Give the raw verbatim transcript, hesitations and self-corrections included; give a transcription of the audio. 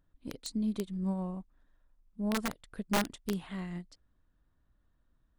It needed more, more that could not be had.